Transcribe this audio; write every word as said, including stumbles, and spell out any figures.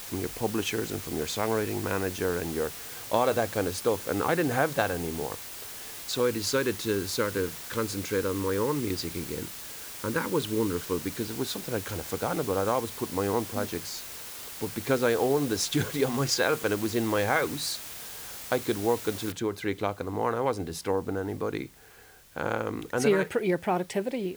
from your publishers and from your songwriting manager and your all of that kind of stuff. And I didn't have that anymore. So I decided to sort of concentrate on my own music again. And that was wonderful because it was something I'd kind of forgotten about. I'd always put my own projects, but because I owned the studio myself and it was in my house, I could work until two or three o'clock in the morning. I wasn't disturbing anybody. Um, and so your, I, your productivity